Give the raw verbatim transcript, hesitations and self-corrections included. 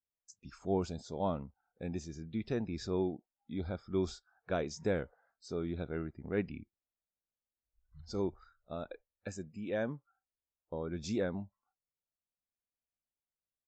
d-force and so on. And this is a d twenty, so you have those guides there, so you have everything ready. So uh, as a D M or the G M,